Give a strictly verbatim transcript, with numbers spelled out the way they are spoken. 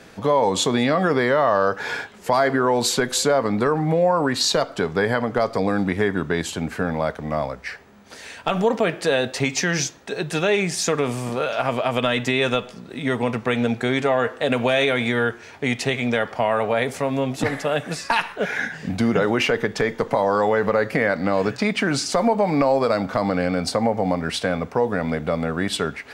goes. So the younger they are, five-year-olds, six, seven, they're more receptive. They haven't got the learned behavior based in fear and lack of knowledge. And what about uh, teachers? Do they sort of have, have an idea that you're going to bring them good, or in a way, are you are you taking their power away from them sometimes? Dude, I wish I could take the power away, but I can't. No, the teachers, some of them know that I'm coming in, and some of them understand the program. They've done their research.